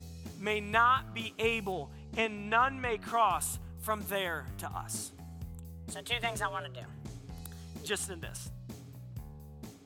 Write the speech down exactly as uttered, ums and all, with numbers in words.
may not be able, and none may cross from there to us. So two things I want to do. Just in this.